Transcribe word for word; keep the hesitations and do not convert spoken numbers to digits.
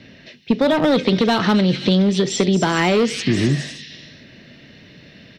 people don't really think about how many things the city buys. Mm-hmm.